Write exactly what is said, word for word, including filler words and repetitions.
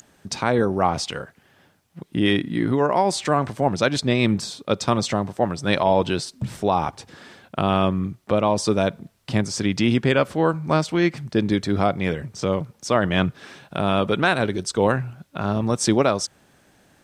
entire roster, you, you, who are all strong performers. I just named a ton of strong performers, and they all just flopped. Um, but also that Kansas City D he paid up for last week didn't do too hot neither. So sorry, man. Uh, but Matt had a good score. Um, let's see what else.